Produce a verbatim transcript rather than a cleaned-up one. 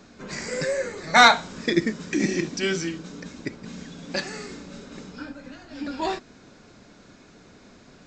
Dizzy. What?